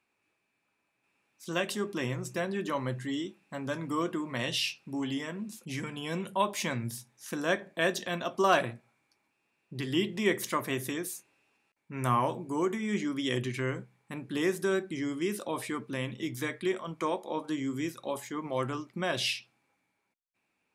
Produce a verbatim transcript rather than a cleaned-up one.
Select your planes, then your geometry, and then go to Mesh, Booleans, Union Options. Select Edge and Apply. Delete the extra faces. Now go to your U V editor and place the U Vs of your plane exactly on top of the U Vs of your modeled mesh.